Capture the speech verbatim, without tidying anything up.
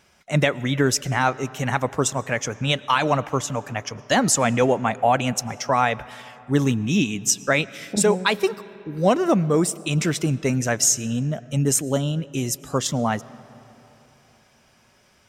and that readers can have it can have a personal connection with me, and I want a personal connection with them, so I know what my audience, my tribe really needs, right? Mm-hmm. So I think one of the most interesting things I've seen in this lane is personalized.